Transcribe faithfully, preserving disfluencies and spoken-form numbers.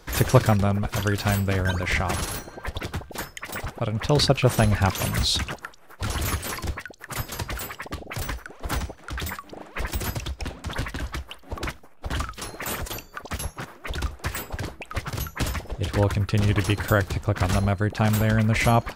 to click on them every time they are in the shop. But until such a thing happens... it will continue to be correct to click on them every time they are in the shop.